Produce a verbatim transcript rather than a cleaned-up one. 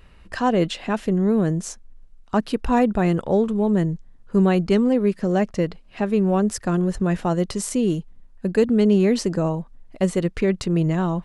cottage half in ruins, occupied by an old woman whom I dimly recollected having once gone with my father to see, a good many years ago, as it appeared to me now.